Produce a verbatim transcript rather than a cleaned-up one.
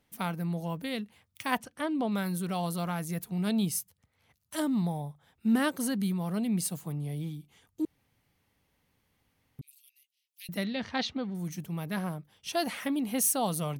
فرد مقابل قطعاً با منظور آزار و اذیت اونا نیست. اما مغز بیماران میزوفرنیایی اون دلیل خشم به وجود اومده هم شاید همین حس آزار